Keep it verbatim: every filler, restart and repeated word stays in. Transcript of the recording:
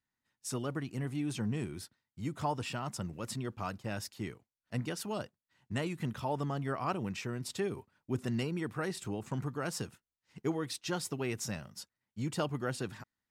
Celebrity interviews or news, you call the shots on what's in your podcast queue. And guess what? Now you can call them on your auto insurance too, with the Name Your Price tool from Progressive. It works just the way it sounds. You tell Progressive how